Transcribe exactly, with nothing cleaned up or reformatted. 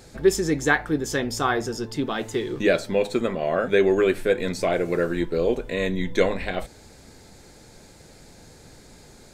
This is exactly the same size as a two by two. Yes, most of them are. They will really fit inside of whatever you build, and you don't have